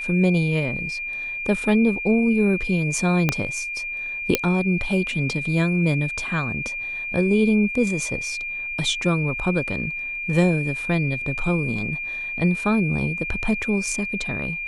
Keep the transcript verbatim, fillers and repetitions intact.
For many years, the friend of all European scientists, the ardent patron of young men of talent, a leading physicist, a strong Republican, though the friend of Napoleon, and finally the perpetual secretary